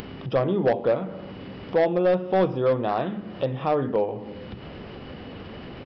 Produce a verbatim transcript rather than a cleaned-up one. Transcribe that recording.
Johnnie Walker, Formula four zero nine and Haribo.